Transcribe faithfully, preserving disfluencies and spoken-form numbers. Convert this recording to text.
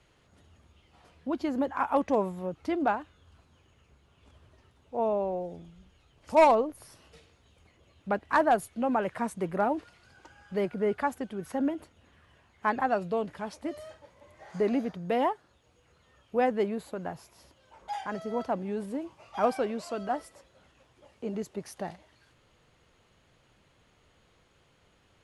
which is made out of timber or poles, but others normally cast the ground. They, they cast it with cement, and others don't cast it. They leave it bare, where they use sawdust. And it is what I'm using. I also use sawdust in this pigsty.